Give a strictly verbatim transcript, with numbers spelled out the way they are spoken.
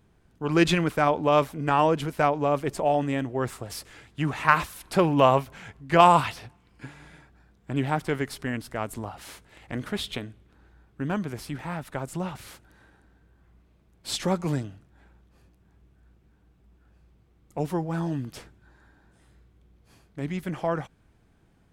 Religion without love, knowledge without love, it's all in the end worthless. You have to love God. And you have to have experienced God's love. And Christian, remember this, you have God's love. Struggling, overwhelmed, maybe even hard.